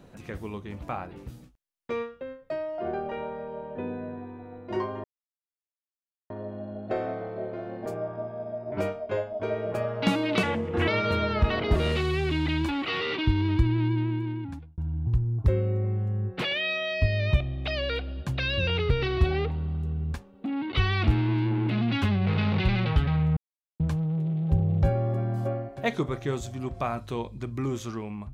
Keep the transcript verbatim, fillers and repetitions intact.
pratica quello che impari. Ecco perché ho sviluppato The Blues Room.